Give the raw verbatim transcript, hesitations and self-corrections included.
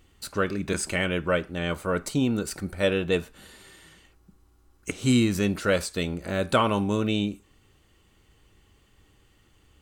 It's greatly discounted right now. For a team that's competitive, he is interesting. Uh, Donald Mooney,